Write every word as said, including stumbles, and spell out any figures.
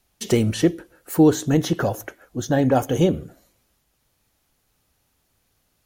The steamship "Furs Menschikoff" was named after him.